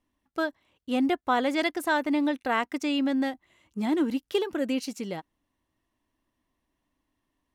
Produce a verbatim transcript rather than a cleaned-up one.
പ്പ് എൻറെ പലചരക്ക് സാധനങ്ങൾ ട്രാക്ക് ചെയ്യുമെന്ന് ഞാൻ ഒരിക്കലും പ്രതീക്ഷിച്ചില്ല.